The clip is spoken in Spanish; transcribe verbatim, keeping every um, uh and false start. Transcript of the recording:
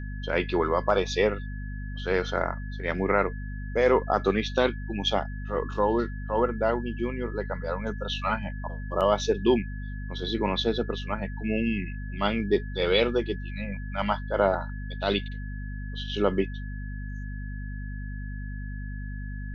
o sea, y que vuelva a aparecer, no sé, o sea, sería muy raro. Pero a Tony Stark, como, o sea, Robert, Robert Downey junior le cambiaron el personaje, ahora va a ser Doom. No sé si conoces ese personaje, es como un, un man de, de verde que tiene una máscara metálica, no sé si lo has visto.